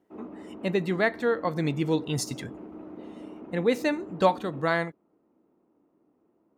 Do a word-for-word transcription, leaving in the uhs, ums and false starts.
and the director of the Medieval Institute, and with him Doctor Brian